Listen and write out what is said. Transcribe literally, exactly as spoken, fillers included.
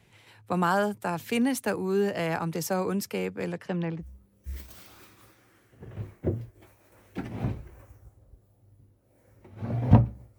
hvor meget der findes derude af, om det så er ondskab eller kriminalitet.